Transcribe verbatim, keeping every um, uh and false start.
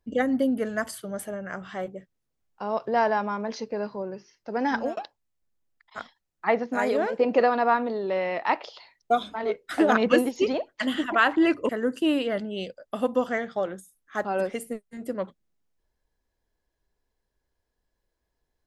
براندنج لنفسه مثلا او حاجة. اه لا لا، ما عملش كده خالص. طب انا هقوم، لا. عايزه اسمع لي ايوه اغنيتين كده وانا بعمل آه، اكل. اسمع تحفة. لي لا اغنيتين بصي، لشيرين. انا هبعتلك خلوكي يعني هوبا خير خالص، خلاص. هتحسي ان انت مبسوطة.